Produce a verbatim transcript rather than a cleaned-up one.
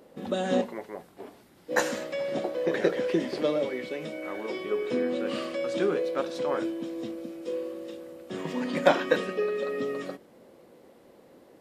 Bye. Come on, come on. Okay, okay, can you spell out what you're singing? I will be able to in a second. Let's do it. It's about to start. Oh my God.